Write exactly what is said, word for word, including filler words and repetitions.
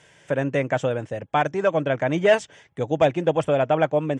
diferente en caso de vencer. Partido contra el Canillas, que ocupa el quinto puesto de la tabla con